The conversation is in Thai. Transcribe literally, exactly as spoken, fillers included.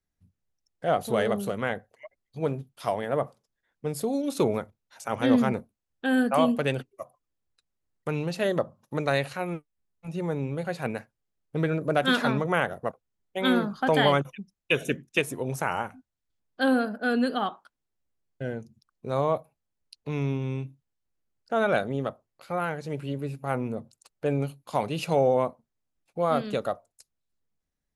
ก็แบบสวยแบบอืมสวยมากข้างบนเขาไงแล้วแบบมันสูงสูงอ่ะสามพัอืมนกว่าขั้นอ่ะเออแล้วจริงประเด็นคือแบบมันไม่ใช่แบบบันไดขั้นที่มันไม่ค่อยชันนะมันเป็นบันไดที่ชันอ่าอ่ามากๆอ่ะแบบแม่อ่างเข้าใจตรงประมาณเจ็ดสิบเจ็ดสิบองศาอะเออเออนึกออกเออแล้วอืมก็นั่นแหละมีแบบข้างล่างก็จะมีพิพิธภัณฑ์แบบเป็นของที่โชว์พวอืมกเกี่ยวกับ